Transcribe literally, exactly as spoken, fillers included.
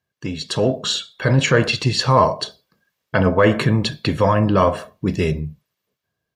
These talks penetrated his heart and awakened divine love within.